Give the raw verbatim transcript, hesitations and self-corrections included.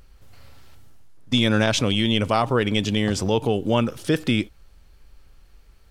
The International Union of Operating Engineers Local one fifty